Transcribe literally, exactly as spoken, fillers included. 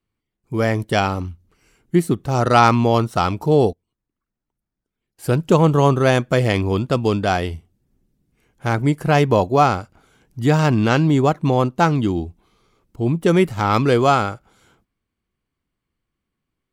แวงจามวิสุทธารามมอนสามโคกสัญจรรอนแรมไปแห่งหนตำบลใดหากมีใครบอกว่าย่านนั้นมีวัดมอนตั้งอยู่ผมจะไม่ถามเลยว่า